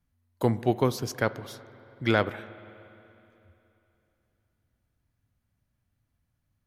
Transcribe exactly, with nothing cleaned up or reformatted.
Con pocos escapos, glabra.